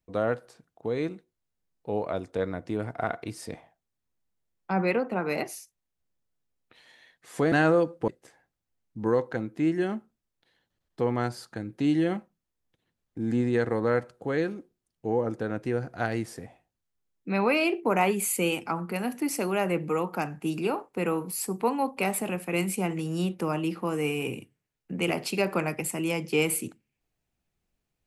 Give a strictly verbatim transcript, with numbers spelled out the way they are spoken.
Dart, Quail o alternativas A y C. A ver, otra vez. Fue ganado por Brock Cantillo, Thomas Cantillo, Lydia Rodart Quail o alternativas A y C. Me voy a ir por A y C, aunque no estoy segura de Brock Cantillo, pero supongo que hace referencia al niñito, al hijo de, de la chica con la que salía Jessie.